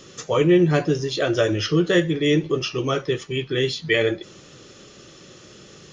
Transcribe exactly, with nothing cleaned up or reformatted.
Die Freundin hatte sich an seine Schulter gelehnt und schlummerte friedlich, während